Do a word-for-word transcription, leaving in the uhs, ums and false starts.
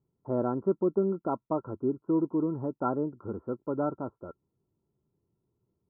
हेरांचे पतंग कापपा खातीर चड करून हे तारेंत घर्शक पदार्थ आसतात